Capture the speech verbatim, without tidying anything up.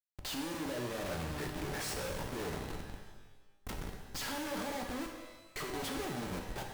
기후를 관리하라는 얘기를 했어요. 네. 차를 하라고 교도소에 있는 겁니다.